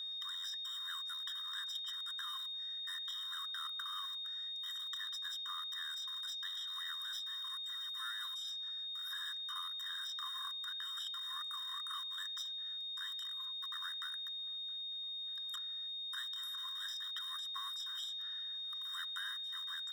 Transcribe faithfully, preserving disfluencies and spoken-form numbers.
please email them to let's chew the gum at gmail dot com. You can catch this podcast on the station where you're listening or anywhere else that podcasts are produced or are outlets. Thank you. I'll be right back. Thank you for listening to our sponsors. We're back here with